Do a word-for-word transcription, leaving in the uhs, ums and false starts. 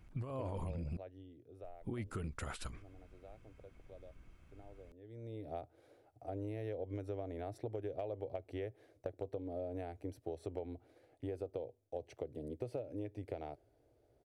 Well, we couldn't trust him. A nie je obmedzovaný na slobode, alebo ak je, tak potom nejakým spôsobom je za to odškodnenie. To sa netýka nás.